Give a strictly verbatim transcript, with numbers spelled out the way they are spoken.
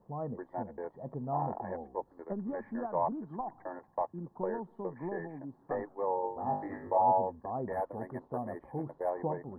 climate change, economic uh, goals, and yet we are gridlocked in colossal global disparities. Last year, President Biden focused on a post-Trump